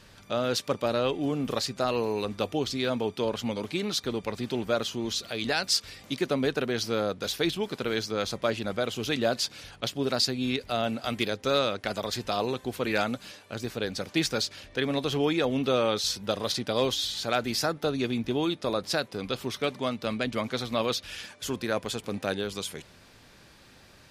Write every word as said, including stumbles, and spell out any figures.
Es prepara un recital de poesia amb autors menorquins que du per títol Versos aïllats i que també a través de, de Facebook, a través de la pàgina Versos aïllats, es podrà seguir en, en directe cada recital que oferiran els diferents artistes. Tenim nosaltres avui a un dels, dels recitadors. Serà dissabte, dia vint-i-vuit, a les set de Foscat, quan també en Joan Casasnoves sortirà per les pantalles del Facebook.